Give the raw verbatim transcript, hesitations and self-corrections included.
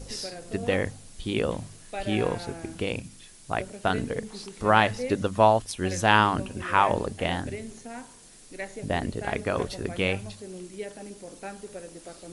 did their peal, peals at the gate, like thunders. Thrice did the vaults resound and howl again. Then did I go to the gate.